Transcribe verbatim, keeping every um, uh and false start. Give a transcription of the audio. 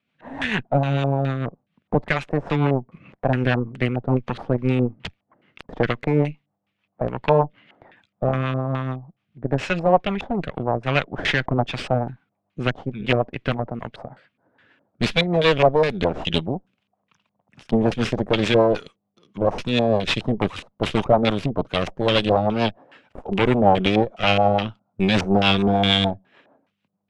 Uh, podcasty jsou trendem, dejme tomu poslední tři roky, tady okolo. Uh, kde se vzala ta myšlenka u vás, ale už jako na čase začít dělat i tenhle ten obsah? My jsme ji měli v hlavě delší dobu, s tím, že jsme si říkali, že vlastně všichni posloucháme různý podcasty, ale děláme v oboru módy a neznáme